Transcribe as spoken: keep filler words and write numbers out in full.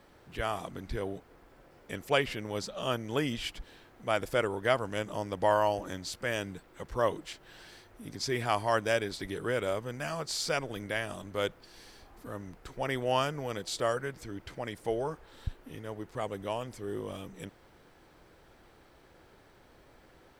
job until inflation was unleashed by the federal government on the borrow and spend approach. You can see how hard that is to get rid of, and now it's settling down. But from twenty-one when it started through twenty-four, you know, we've probably gone through um, in